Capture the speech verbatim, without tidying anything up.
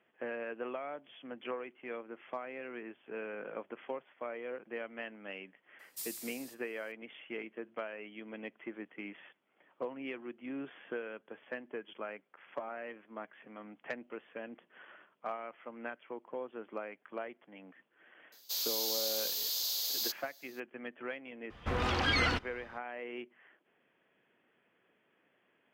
Uh, the large majority of the fire is uh, of the forest fire. They are man-made. It means they are initiated by human activities. Only a reduced uh, percentage, like five, maximum ten percent, are from natural causes like lightning. So uh, the fact is that the Mediterranean is so very, very high